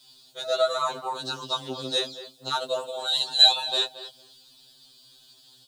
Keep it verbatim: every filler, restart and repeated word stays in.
పెదల రాముడు జరుగుతాం ముందే దాని కొరకు